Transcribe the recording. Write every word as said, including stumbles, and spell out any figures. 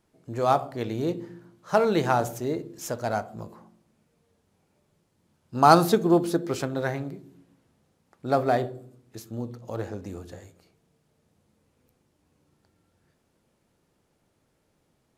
जो आपके लिए हर लिहाज से सकारात्मक हो। मानसिक रूप से प्रसन्न रहेंगे। लव लाइफ स्मूथ और हेल्दी हो जाएगी।